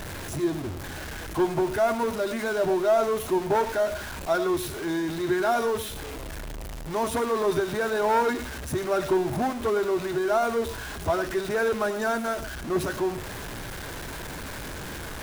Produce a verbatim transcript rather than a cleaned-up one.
haciendo. Convocamos, la Liga de Abogados convoca a los eh, liberados, no solo los del día de hoy, sino al conjunto de los liberados, para que el día de mañana nos acompañen.